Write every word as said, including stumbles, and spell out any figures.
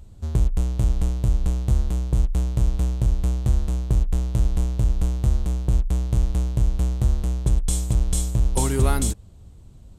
Orioland.